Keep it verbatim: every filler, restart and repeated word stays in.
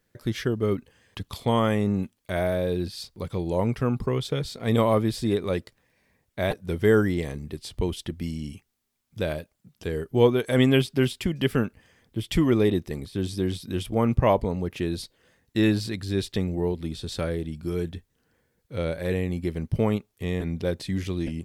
exactly sure about decline as like a long-term process. I know obviously it like at the very end, it's supposed to be that there, well, there, I mean, there's, there's two different, there's two related things. There's, there's, there's one problem, which is, is existing worldly society good uh, at any given point? And that's usually